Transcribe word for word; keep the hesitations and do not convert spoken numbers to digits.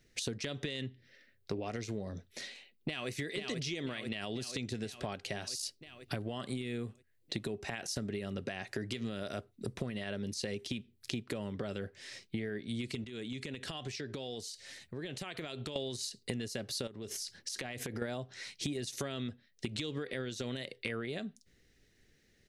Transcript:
So jump in. The water's warm. Now, if you're in the gym right now listening to this podcast, I want you to go pat somebody on the back or give them a, a point at them and say, keep keep going, brother. You're you can do it. You can accomplish your goals. And we're going to talk about goals in this episode with Sky Fagrell. He is from the Gilbert, Arizona area.